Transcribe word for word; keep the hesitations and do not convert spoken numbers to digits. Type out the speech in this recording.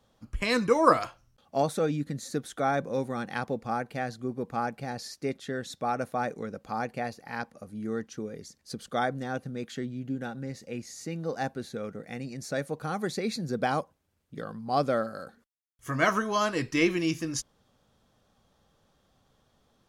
Pandora. Also, you can subscribe over on Apple Podcasts, Google Podcasts, Stitcher, Spotify, or the podcast app of your choice. Subscribe now to make sure you do not miss a single episode or any insightful conversations about your mother. From everyone at Dave and Ethan's